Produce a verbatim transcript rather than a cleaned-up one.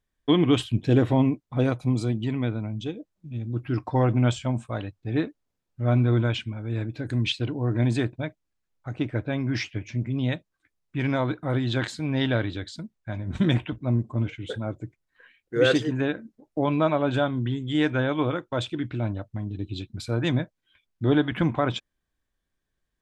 Olur mu dostum? Telefon hayatımıza girmeden önce e, bu tür koordinasyon faaliyetleri, randevulaşma veya bir takım işleri organize etmek hakikaten güçtü. Çünkü niye? Birini al- arayacaksın, neyle arayacaksın? Yani mektupla mı konuşursun artık? Bir Güvercin, şekilde ondan alacağın bilgiye dayalı olarak başka bir plan yapman gerekecek mesela, değil mi? Böyle bütün parça